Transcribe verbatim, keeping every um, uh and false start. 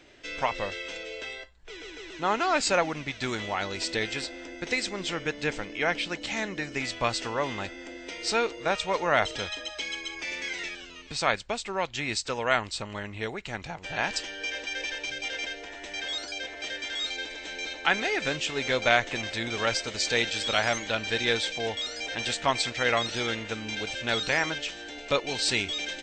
proper. Now, I know I said I wouldn't be doing Wily stages, but these ones are a bit different. You actually can do these Buster only. So, that's what we're after. Besides, Buster Rod G is still around somewhere in here. We can't have that. I may eventually go back and do the rest of the stages that I haven't done videos for, and just concentrate on doing them with no damage, but we'll see.